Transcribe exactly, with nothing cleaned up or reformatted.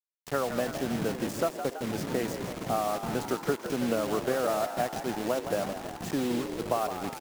Carol mentioned that the suspect in this case, uh, Mister Christian uh, Rivera, actually led them to the body.